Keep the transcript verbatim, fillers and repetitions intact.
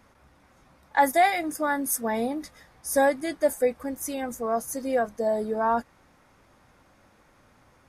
As their influence waned, so did the frequency and ferocity of the Uruk.